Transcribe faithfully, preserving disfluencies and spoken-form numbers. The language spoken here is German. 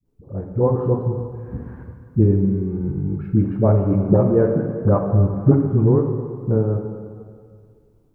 ein Tor geschossen. Im Spiel Spanien gegen Sambia gab es ein fünf zu null. Äh,